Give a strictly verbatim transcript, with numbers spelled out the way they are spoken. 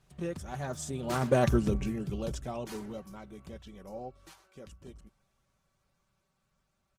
picks. I have seen linebackers of Junior Gallette's caliber who have not good catching at all catch picks.